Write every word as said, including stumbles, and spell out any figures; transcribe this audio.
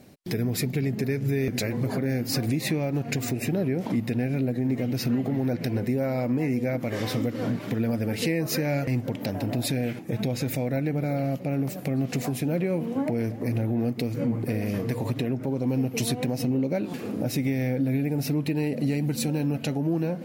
Tenemos siempre el interés de traer mejores servicios a nuestros funcionarios y tener a la Clínica Andasalud como una alternativa médica para resolver problemas de emergencia es importante. Entonces, esto va a ser favorable para, para, los, para nuestros funcionarios, pues en algún momento eh, descongestionar un poco también nuestro sistema de salud local. Así que la Clínica Andasalud tiene ya inversiones en nuestra comuna